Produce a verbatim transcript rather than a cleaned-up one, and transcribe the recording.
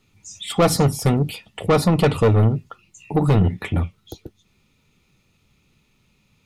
soixante-cinq trois cent quatre-vingts Orincles